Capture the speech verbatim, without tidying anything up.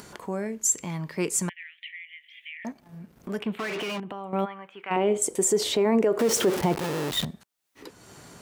chords and create some other alternatives there. I'm looking forward to getting the ball rolling with you guys. This is Sharon Gilchrist with Peg Revolution.